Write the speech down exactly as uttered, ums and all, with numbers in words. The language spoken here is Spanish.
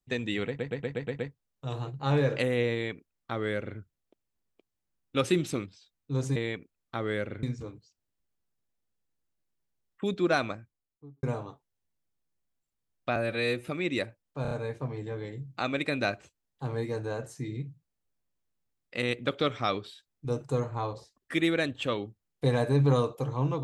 entendible. Ajá. A ver, Eh, a ver, Los Simpsons. los Eh, a ver, Simpsons. Futurama, Drama. Padre de Familia, Padre de familia, ok. American Dad, American Dad, sí. eh, Doctor House, Doctor House. Crib and Show. Espérate, pero Doctor House no